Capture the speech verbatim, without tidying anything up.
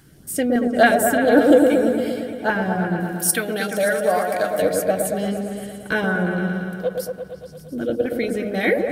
similar, uh, similar looking um, stone out there, rock out there, specimen. Um, oops, a little bit of freezing there.